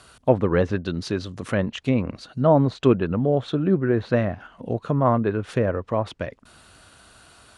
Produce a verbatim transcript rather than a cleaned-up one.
Of the residences of the French kings, none stood in a more salubrious air, or commanded a fairer prospect.